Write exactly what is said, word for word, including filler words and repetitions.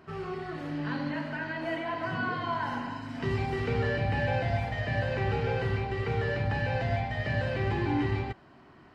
Angkat tangannya di atas.